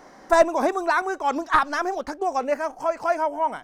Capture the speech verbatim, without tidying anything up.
แฟนมึงบอกให้มึงล้างมือก่อนมึงอาบน้ำให้หมดทั้งตัวก่อนเนี่ยครับค่อยๆเข้าห้องอ่ะ